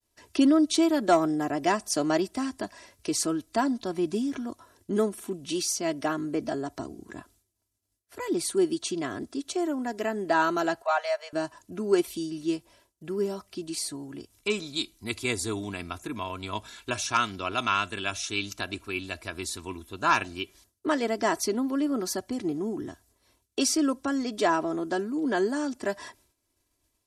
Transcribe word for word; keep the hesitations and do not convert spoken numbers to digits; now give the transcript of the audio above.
che non c'era donna, ragazza o maritata che soltanto a vederlo non fuggisse a gambe dalla paura. Fra le sue vicinanti c'era una gran dama, la quale aveva due figlie, due occhi di sole. Egli ne chiese una in matrimonio, lasciando alla madre la scelta di quella che avesse voluto dargli. Ma le ragazze non volevano saperne nulla e se lo palleggiavano dall'una all'altra